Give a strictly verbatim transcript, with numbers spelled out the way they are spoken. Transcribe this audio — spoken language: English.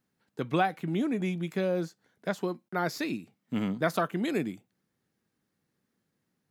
the black community because that's what I see. Mm-hmm. That's our community.